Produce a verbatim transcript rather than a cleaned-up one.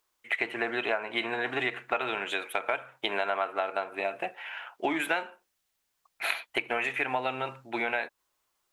tüketilebilir yani yenilenebilir yakıtlara döneceğiz bu sefer. Yenilenemezlerden ziyade. O yüzden teknoloji firmalarının bu yöne